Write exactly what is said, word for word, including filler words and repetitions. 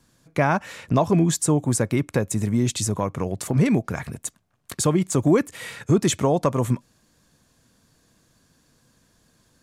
gegeben. Nach dem Auszug aus Ägypten hat es in der Wüste sogar Brot vom Himmel geregnet. So weit, so gut. Heute ist Brot aber auf dem